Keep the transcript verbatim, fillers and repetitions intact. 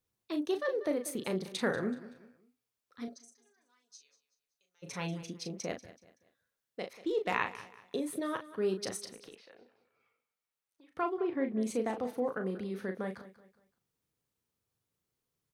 And given that it's the end of term, I'm just going to remind you, in my tiny teaching tip, that feedback is not grade justification. You've probably heard me say that before, or maybe you've heard my